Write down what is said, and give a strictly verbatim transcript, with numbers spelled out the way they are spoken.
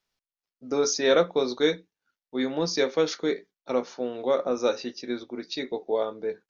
Dosiye yarakozwe, uyu munsi yafashwe arafungwa azashyikirizwa urukiko kuwa mbere.